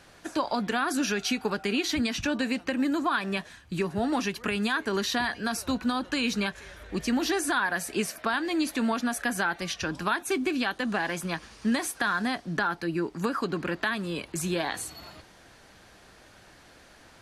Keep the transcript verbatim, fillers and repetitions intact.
То одразу ж очікувати рішення щодо відтермінування. Його можуть прийняти лише наступного тижня. Утім, уже зараз із впевненістю можна сказати, що двадцять дев'яте березня не стане датою виходу Британії з ЄС.